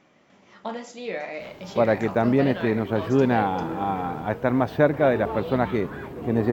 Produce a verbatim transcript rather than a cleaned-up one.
para que también este, nos ayuden a, a, a estar más cerca de las personas que, que necesitan.